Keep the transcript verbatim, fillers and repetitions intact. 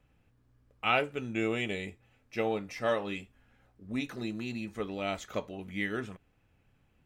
I've been doing a Joe and Charlie weekly meeting for the last couple of years.